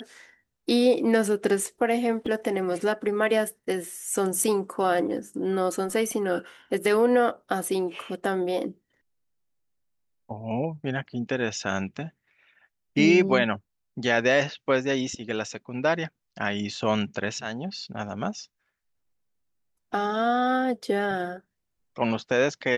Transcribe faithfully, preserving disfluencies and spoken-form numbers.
Y nosotros, por ejemplo, tenemos la primaria, es- son cinco años, no son seis, sino es de uno a cinco también. Oh, mira qué interesante. Y Y bueno, ya después de ahí sigue la secundaria. Ahí son tres años nada más. ah, ya. Con ustedes, ¿qué